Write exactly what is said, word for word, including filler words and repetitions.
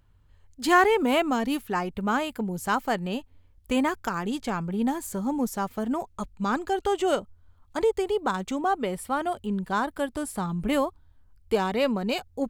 જ્યારે મેં મારી ફ્લાઇટમાં એક મુસાફરને તેના કાળી ચામડીના સહ મુસાફરનું અપમાન કરતો જોયો અને તેની બાજુમાં બેસવાનો ઇનકાર કરતો સાંભળ્યો ત્યારે મને ઉપકા